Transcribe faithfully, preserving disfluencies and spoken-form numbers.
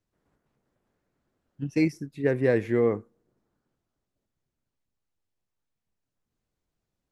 Não sei se tu já viajou